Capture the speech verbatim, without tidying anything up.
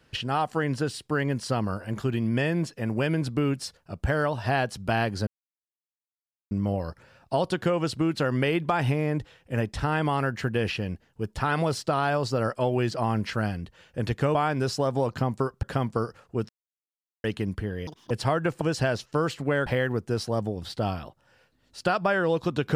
Offerings this spring and summer, including men's and women's boots, apparel, hats, bags, and more. Altacovis boots are made by hand in a time-honored tradition with timeless styles that are always on trend. And to combine this level of comfort comfort with break-in period, it's hard to find has first wear paired with this level of style. Stop by your local Tecovas